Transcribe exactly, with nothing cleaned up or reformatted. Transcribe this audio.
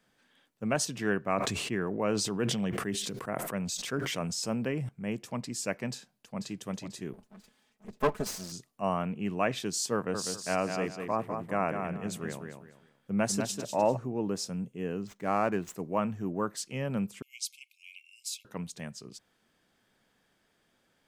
The message you're about to hear was originally preached at Pratt Friends Church on Sunday, May twenty-second, twenty twenty-two. It focuses on Elisha's service as a prophet of God in Israel. The message to all who will listen is, God is the one who works in and through his people in all circumstances.